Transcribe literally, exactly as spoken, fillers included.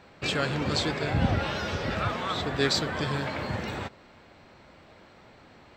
शाही मस्जिद है, तो देख सकते हैं।